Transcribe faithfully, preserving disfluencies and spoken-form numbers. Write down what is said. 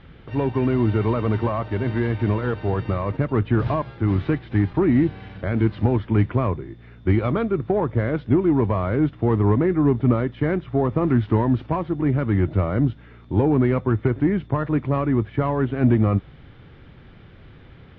Local news at eleven o'clock at International Airport now. Temperature up to sixty-three, and it's mostly cloudy. The amended forecast, newly revised for the remainder of tonight, chance for thunderstorms, possibly heavy at times. Low in the upper fifties, partly cloudy with showers ending on